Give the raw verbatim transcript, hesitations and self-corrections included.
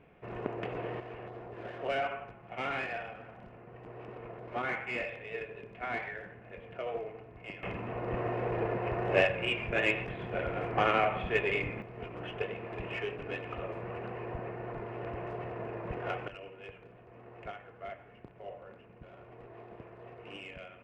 Well, I, uh, my guess is that Tiger has told him that he thinks uh, Miles City was a mistake, that it shouldn't have been closed. I've been over this with Tiger Bikers before, and uh, he, uh,